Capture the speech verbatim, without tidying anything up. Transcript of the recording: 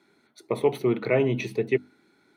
способствует крайней частоте